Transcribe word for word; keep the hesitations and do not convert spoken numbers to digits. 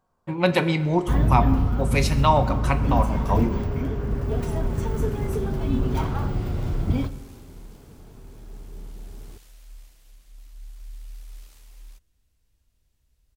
มันจะมีมูดของความโปรเฟชชั่นอลกับขั้นตอนของเขาอยู่